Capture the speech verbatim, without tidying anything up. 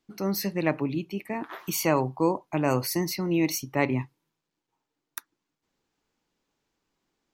entonces de la política y se abocó a la docencia universitaria.